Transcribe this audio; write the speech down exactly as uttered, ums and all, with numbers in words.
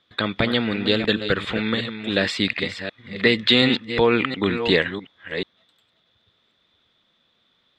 Campaña mundial del perfume La Psyche, de Jean Paul Gaultier.